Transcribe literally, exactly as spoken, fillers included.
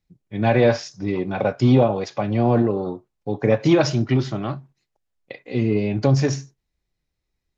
en áreas de narrativa o español o, o creativas incluso, ¿no? Eh, entonces,